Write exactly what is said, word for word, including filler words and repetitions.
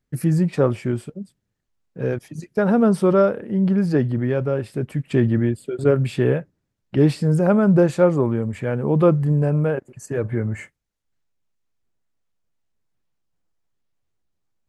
Fizik çalışıyorsunuz. E, fizikten hemen sonra İngilizce gibi ya da işte Türkçe gibi sözel bir şeye geçtiğinizde hemen deşarj oluyormuş. Yani o da dinlenme etkisi yapıyormuş.